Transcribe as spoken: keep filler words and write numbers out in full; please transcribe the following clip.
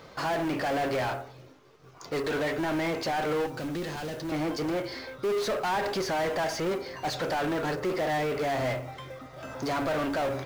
बाहर निकाला गया। इस दुर्घटना में चार लोग गंभीर हालत में हैं, जिन्हें एक सौ आठ की सहायता से अस्पताल में भर्ती कराया गया है, जहां पर उनका